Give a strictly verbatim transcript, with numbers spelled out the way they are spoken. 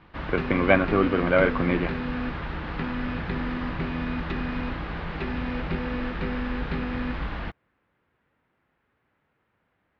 pero tengo ganas de volverme a ver con ella.